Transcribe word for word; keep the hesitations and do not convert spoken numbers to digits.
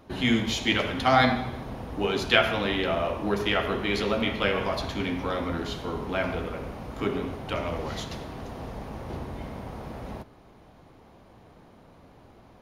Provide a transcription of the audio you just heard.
huge speed up in time was definitely uh, worth the effort because it let me play with lots of tuning parameters for Lambda that I couldn't have done otherwise.